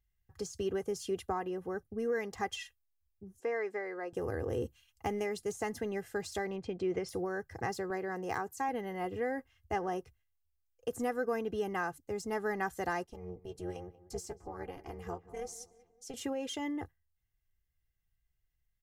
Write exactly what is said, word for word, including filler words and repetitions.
to speed with his huge body of work. We were in touch very, very regularly. And there's this sense when you're first starting to do this work as a writer on the outside and an editor that like, it's never going to be enough. There's never enough that I can be doing to support and help this situation.